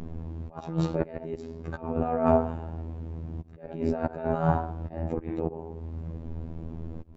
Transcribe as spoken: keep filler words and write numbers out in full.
masuk spaghetti carbonara, yakizakana, and burrito.